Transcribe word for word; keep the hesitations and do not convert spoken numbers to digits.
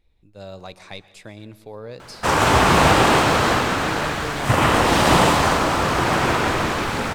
the like hype train for it.